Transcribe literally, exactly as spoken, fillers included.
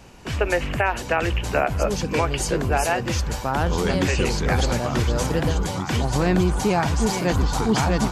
Što me strah, da li ću da moći da zaradim. Pažnje, Beograda. Ovo je emisija U središtu pažnje.